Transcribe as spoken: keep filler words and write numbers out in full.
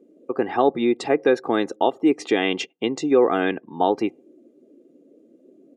who can help you take those coins off the exchange into your own multi